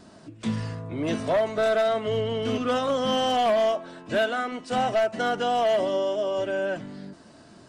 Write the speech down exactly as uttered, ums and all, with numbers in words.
میخوام برم اون را دلم طاقت نداره